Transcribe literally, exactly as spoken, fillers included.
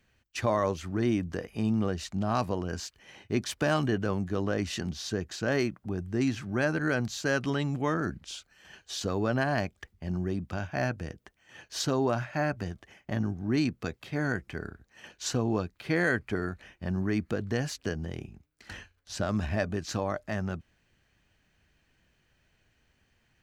Charles Reade, the English novelist, expounded on Galatians six eight with these rather unsettling words: sow an act and reap a habit. Sow a habit and reap a character. Sow a character and reap a destiny. Some habits are an